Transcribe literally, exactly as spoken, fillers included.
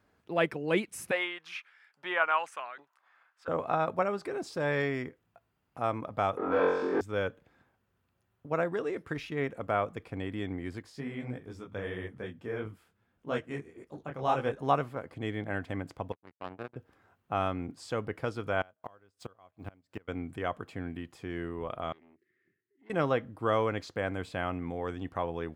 like late stage B N L song. So uh, what I was gonna say um, about this is that what I really appreciate about the Canadian music scene is that they they give like it, like a lot of it a lot of uh, Canadian entertainment's publicly funded. Um, so because of that, artists are oftentimes given the opportunity to um, you know like grow and expand their sound more than you probably would